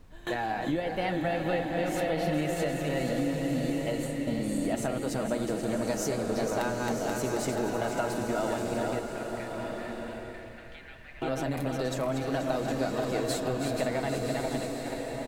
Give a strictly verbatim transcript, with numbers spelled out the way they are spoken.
Ya, U I T M Private Specialist Center U S D. Assalamualaikum sahabat bagi doktor. Terima kasih kerana sangat sibuk-sibuk menatang studio awan kita. Kalau sana penonton Australia ni pun nak tahu juga, okey, sebelum ni kadang-kadang ada